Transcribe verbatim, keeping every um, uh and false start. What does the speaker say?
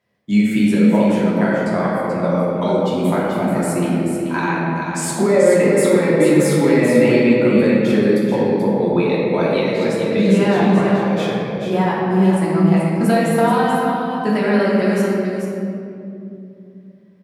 You feature a functional character from the O G Final Fantasy and Square Enix, Square Enix, Square naming convention, total weird, but yeah, it's just a basic yeah. yeah, amazing, okay. Because I saw that they were like, there was a